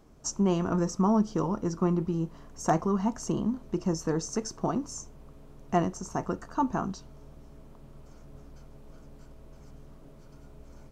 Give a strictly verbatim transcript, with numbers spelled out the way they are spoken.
name of this molecule is going to be cyclohexene because there's six points and it's a cyclic compound.